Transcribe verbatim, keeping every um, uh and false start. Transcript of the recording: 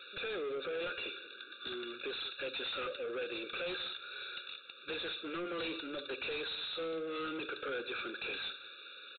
Okay, we were very lucky. Um, these edges are already in place. This is normally not the case, so let me prepare a different case.